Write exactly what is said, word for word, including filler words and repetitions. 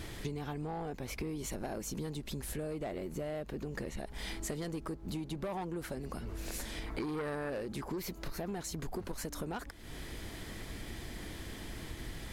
Généralement parce que ça va aussi bien du Pink Floyd à Led Zepp, donc ça, ça vient des, du, du bord anglophone, quoi. Et euh, du coup c'est pour ça, merci beaucoup pour cette remarque.